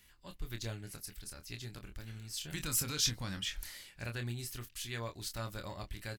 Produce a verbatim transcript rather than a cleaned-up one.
odpowiedzialny za cyfryzację. Dzień dobry, panie ministrze. Witam serdecznie, kłaniam się. Rada Ministrów przyjęła ustawę o aplikacji